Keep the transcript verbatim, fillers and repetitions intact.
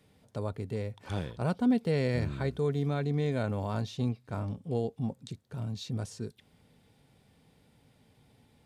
たわけで、はい、改めて配当利回り銘柄の安心感を実感します。